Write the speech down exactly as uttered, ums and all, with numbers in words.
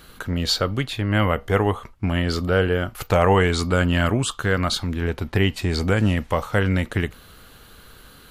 событиями. Во-первых, мы издали второе издание русское, на самом деле это третье издание эпохальной коллекции